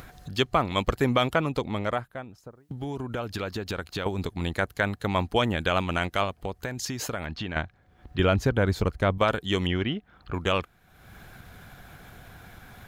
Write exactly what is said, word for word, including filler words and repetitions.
Jepang mempertimbangkan untuk mengerahkan seribu rudal jelajah jarak jauh untuk meningkatkan kemampuannya dalam menangkal potensi serangan Cina. Dilansir dari surat kabar Yomiuri, rudal